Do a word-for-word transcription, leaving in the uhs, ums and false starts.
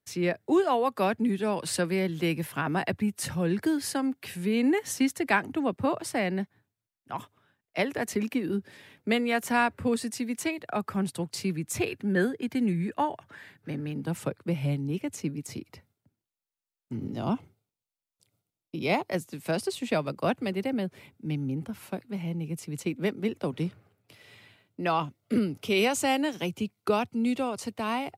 siger, udover godt nytår, så vil jeg lægge frem mig at blive tolket som kvinde sidste gang, du var på, Sanne. Nå, alt er tilgivet. Men jeg tager positivitet og konstruktivitet med i det nye år, medmindre folk vil have negativitet. Nå. Ja, altså det første synes jeg var godt, men det der med, medmindre folk vil have negativitet. Hvem vil dog det? Nå, kære Sanne, rigtig godt nytår til dig.